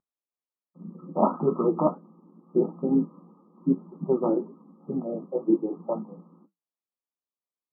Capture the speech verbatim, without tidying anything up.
After breakup, Kirsten keeps the right to name everyday Sunday.